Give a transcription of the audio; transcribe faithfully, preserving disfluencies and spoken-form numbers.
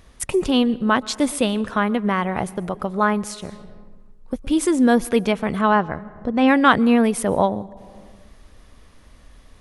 contain much the same kind of matter as the Book of Leinster, with pieces mostly different, however, but they are not nearly so old.